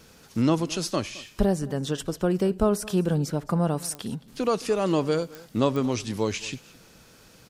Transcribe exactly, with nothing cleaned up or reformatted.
nowoczesności. Prezydent Rzeczypospolitej Polskiej Bronisław Komorowski. Która otwiera nowe, nowe możliwości.